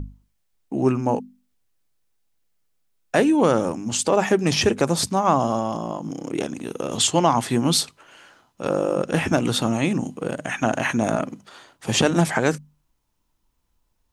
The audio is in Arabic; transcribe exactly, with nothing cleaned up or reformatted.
والمو... ايوه، مصطلح ابن الشركة ده صناعة، يعني صنع في مصر. آه، احنا اللي صانعينه. آه، احنا احنا فشلنا في حاجات.